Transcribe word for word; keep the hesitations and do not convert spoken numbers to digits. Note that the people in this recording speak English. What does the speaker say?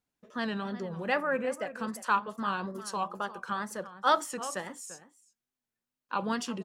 planning on doing, whatever it is that comes top of mind when we talk about the concept of success, I want you to